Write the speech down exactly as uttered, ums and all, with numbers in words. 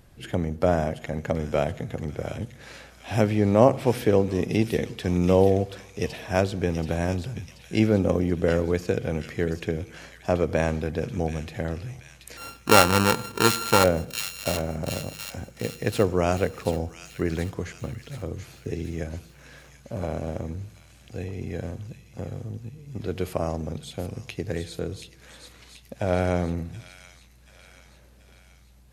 It's coming back and coming back and coming back. Have you not fulfilled the edict to know it has been abandoned, even though you bear with it and appear to have abandoned it momentarily? Yeah, I mean, it, it, uh, uh, it, it's a radical relinquishment of the uh, um, the uh, uh, the defilements, uh, kilesas. Um,